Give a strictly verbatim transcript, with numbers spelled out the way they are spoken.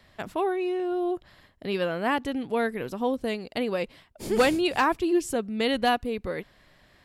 for you. And even then that didn't work, and it was a whole thing. Anyway, when you after you submitted that paper,